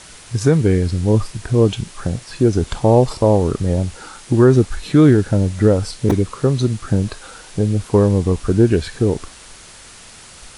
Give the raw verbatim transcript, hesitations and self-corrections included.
Nzembe is a most intelligent prince. He is a tall, stalwart man who wears a peculiar kind of dress made of crimson print in the form of a prodigious kilt.